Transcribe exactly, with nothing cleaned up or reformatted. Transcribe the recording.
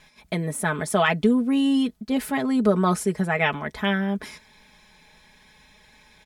in the summer. So I do read differently, but mostly because I got more time.